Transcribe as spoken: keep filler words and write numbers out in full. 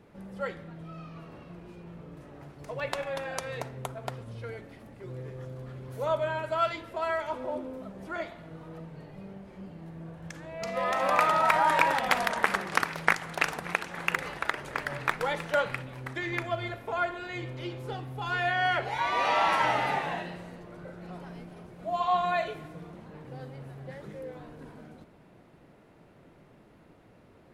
three. Oh, wait, wait, wait, wait, wait. That was just to show you how cute it is. Well, bananas, I'll eat fire. Oh, three. Question. Do you want me to finally eat some fire? Yes! Why?